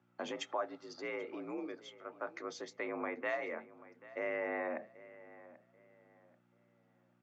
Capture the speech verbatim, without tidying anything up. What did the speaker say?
A gente pode dizer em números, para que vocês tenham uma ideia, é,